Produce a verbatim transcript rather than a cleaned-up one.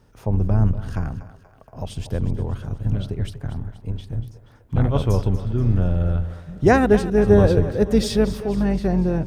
van de baan gaan als de stemming doorgaat en als de Eerste Kamer instemt. Maar, maar er was wel wat om te doen. Uh, ja, dus de, de, het is uh, volgens mij zijn de